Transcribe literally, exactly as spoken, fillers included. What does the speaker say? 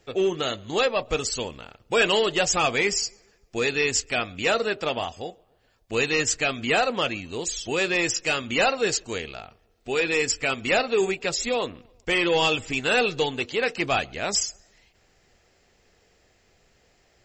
una nueva persona. Bueno, ya sabes, puedes cambiar de trabajo, puedes cambiar maridos, puedes cambiar de escuela, puedes cambiar de ubicación, pero al final, donde quiera que vayas,